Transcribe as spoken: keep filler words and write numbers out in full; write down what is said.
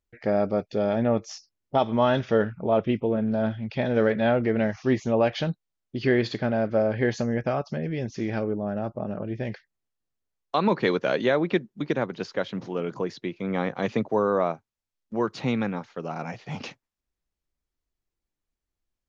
uh, but uh, I know it's top of mind for a lot of people in uh, in Canada right now, given our recent election. Be curious to kind of uh, hear some of your thoughts maybe and see how we line up on it. What do you think? I'm okay with that. Yeah, we could we could have a discussion politically speaking. I I think we're uh, we're tame enough for that, I think.